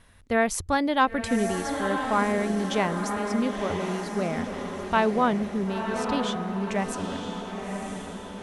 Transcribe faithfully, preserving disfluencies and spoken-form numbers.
There are splendid opportunities for acquiring the gems these Newport ladies wear by one who may be stationed in the dressing room.